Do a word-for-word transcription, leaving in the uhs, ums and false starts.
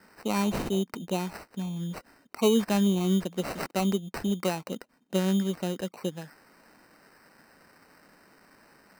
fly-shaped gas domes, posed on the ends of the suspended key bracket, burned without a quiver.